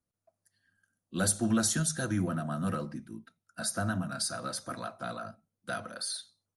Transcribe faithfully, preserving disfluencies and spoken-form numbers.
Les poblacions que viuen a menor altitud estan amenaçades per la tala d'arbres.